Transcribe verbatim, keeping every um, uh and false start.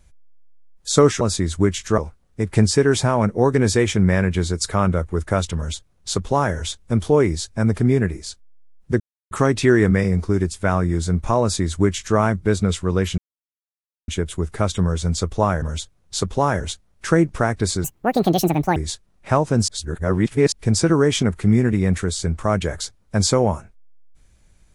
Socialises which drill. It considers how an organization manages its conduct with customers, suppliers, employees, and the communities. The criteria may include its values and policies which drive business relationships with customers and suppliers, suppliers, trade practices, working conditions of employees, health and consideration of community interests in projects, and so on.